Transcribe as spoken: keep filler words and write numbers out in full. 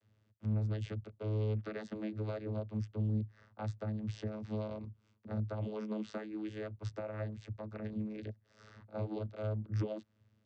Значит, Тереза Мэй говорила о том, что мы останемся в таможенном союзе, постараемся, по крайней мере. Вот, Джонс